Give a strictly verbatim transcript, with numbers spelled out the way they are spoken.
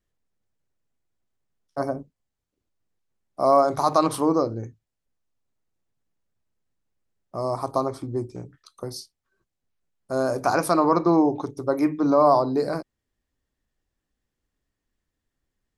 اه انت حاطط عندك في الاوضه ولا ايه؟ اه حاطط عندك في البيت يعني، كويس. آه انت عارف انا برضو كنت بجيب اللي هو علقه.